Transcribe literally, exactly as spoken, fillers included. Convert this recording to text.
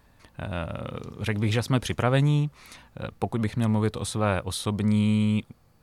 Řekl bych, že jsme připravení. Pokud bych měl mluvit o své osobní